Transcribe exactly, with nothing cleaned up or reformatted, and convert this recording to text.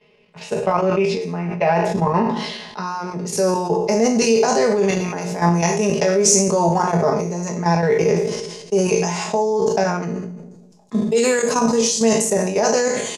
Stefanovic is my dad's mom. Um, so, and then the other women in my family, I think every single one of them, it doesn't matter if they hold um, bigger accomplishments than the other,